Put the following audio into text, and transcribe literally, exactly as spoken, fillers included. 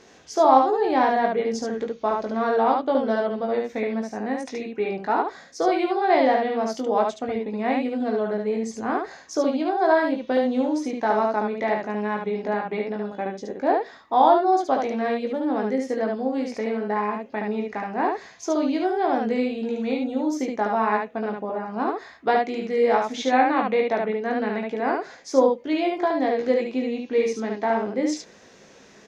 So அவங்க யார் அப்படின்னு சொல்லிட்டு பார்த்தோம்னா லாக்டவுனில் ரொம்பவே ஃபேமஸான ஸ்ரீ பிரியங்கா. ஸோ இவங்களை எல்லாருமே ஃபஸ்ட்டு வாட்ச் பண்ணியிருப்பீங்க இவங்களோட ரீல்ஸ்லாம். ஸோ இவங்க தான் இப்போ நியூ சீதாவாக கமிட்டாக இருக்காங்க அப்படின்ற அப்டேட் நமக்கு கிடச்சிருக்கு. ஆல்மோஸ்ட் பார்த்தீங்கன்னா இவங்க வந்து சில மூவிஸ்லேயும் வந்து ஆக்ட் பண்ணியிருக்காங்க. ஸோ இவங்க வந்து இனிமேல் நியூ சீதாவாக ஆக்ட் பண்ண போகிறாங்க. பட் இது அஃபிஷியலான அப்டேட் அப்படின்னு தான் நினைக்கிறேன். ஸோ பிரியங்கா நல்கரிக்கு ரீப்ளேஸ்மெண்ட்டாக வந்து